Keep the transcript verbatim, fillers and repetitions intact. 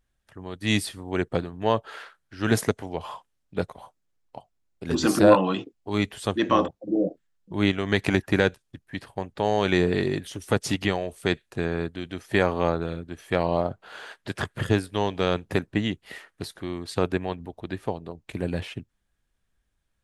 Elle m'a dit, si vous voulez pas de moi, je laisse le pouvoir. D'accord. Bon. Elle a Tout dit ça. simplement, oui. Oui, tout Les simplement. patrons, Oui, le mec, il était là depuis trente ans. Il est, il se fatiguait, en fait, euh, de, de faire, euh, de faire, euh, d'être président d'un tel pays. Parce que ça demande beaucoup d'efforts. Donc, il a lâché